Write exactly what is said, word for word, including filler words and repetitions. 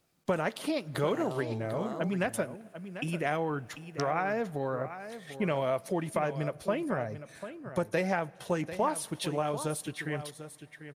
But I can't go to Reno. I mean, that's an eight-hour drive or, a, you know, a forty-five minute plane ride. But they have Play Plus, which allows us to transfer